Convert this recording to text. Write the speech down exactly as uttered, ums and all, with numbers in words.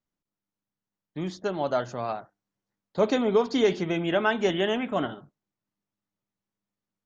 دوست مادر شوهر: تو که میگفتی یکی بمیره من گریه نمی کنم.